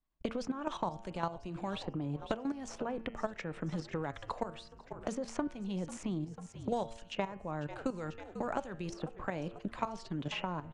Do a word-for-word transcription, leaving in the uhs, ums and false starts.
It was not a halt the galloping horse had made, but only a slight departure from his direct course, as if something he had seen, wolf, jaguar, cougar, or other beast of prey, had caused him to shy.